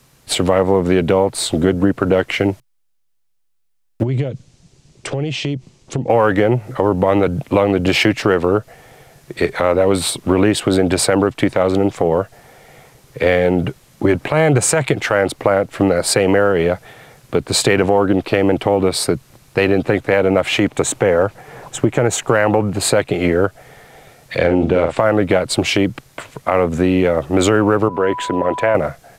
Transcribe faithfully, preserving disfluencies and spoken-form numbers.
survival of the adults, good reproduction. We got twenty sheep from Oregon over on the, along the Deschutes River. It, uh, that was release was in December of two thousand four, and we had planned a second transplant from that same area, but the state of Oregon came and told us that they didn't think they had enough sheep to spare. So we kind of scrambled the second year and uh, finally got some sheep out of the uh, Missouri River breaks in Montana.